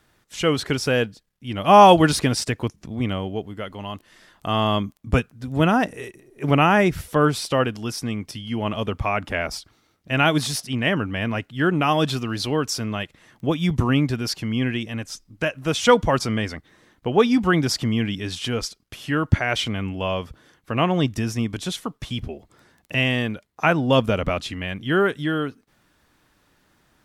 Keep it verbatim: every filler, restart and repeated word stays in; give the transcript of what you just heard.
shows could have said, you know, oh, we're just going to stick with, you know, what we've got going on. Um, but when I when I first started listening to you on other podcasts, and I was just enamored, man, like your knowledge of the resorts and like what you bring to this community, and it's that the show part's amazing, but what you bring to this community is just pure passion and love for not only Disney, but just for people. And I love that about you, man. You're, you're,